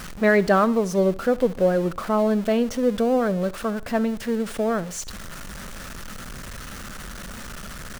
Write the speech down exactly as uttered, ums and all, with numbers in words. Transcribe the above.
Mary Domville's little crippled boy would crawl in vain to the door and look for her coming through the forest.